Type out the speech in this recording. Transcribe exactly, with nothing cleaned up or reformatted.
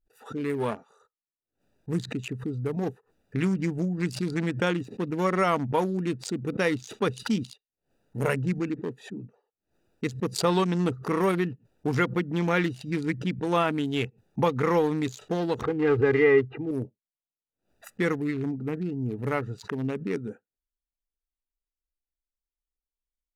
в хлевах. Выскочив из домов, люди в ужасе заметались по дворам, по улице, пытаясь спастись. Враги были повсюду. Из-под соломенных кровель уже поднимались языки пламени, багровыми сполохами озаряя тьму. В первые же мгновения вражеского набега